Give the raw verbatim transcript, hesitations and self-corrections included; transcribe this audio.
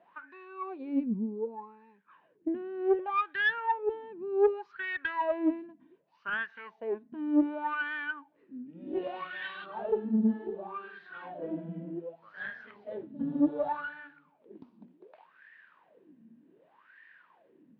Regardez-vous le lendemain, vous serez belle, ça c'est certain. Ça c'est certain.